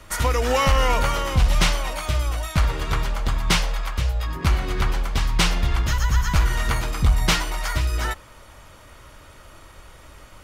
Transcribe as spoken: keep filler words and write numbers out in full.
For the world.